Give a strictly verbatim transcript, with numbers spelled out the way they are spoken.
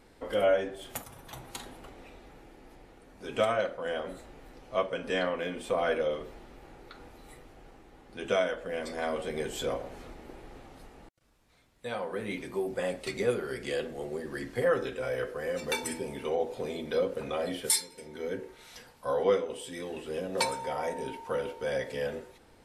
guides the diaphragm up and down inside of the diaphragm housing itself. Now ready to go back together again. When we repair the diaphragm, everything's all cleaned up and nice and looking good. Our oil seals in, our guide is pressed back in.